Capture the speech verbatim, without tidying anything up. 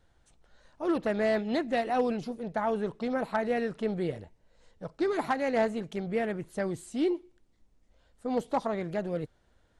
اقول له تمام. نبدا الاول نشوف انت عاوز القيمه الحاليه للكمبياله. القيمه الحاليه لهذه الكمبياله بتساوي السين في مستخرج الجدول